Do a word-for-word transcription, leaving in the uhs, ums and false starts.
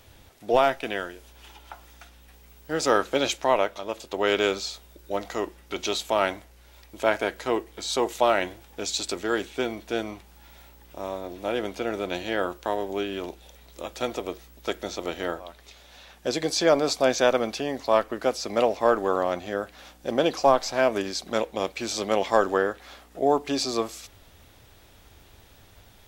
blacken area. Here's our finished product. I left it the way it is. One coat did just fine. In fact, that coat is so fine, it's just a very thin, thin, uh, not even thinner than a hair, probably a, a tenth of a thickness of a hair. As you can see on this nice adamantine clock, we've got some metal hardware on here, and many clocks have these metal, uh, pieces of metal hardware or pieces of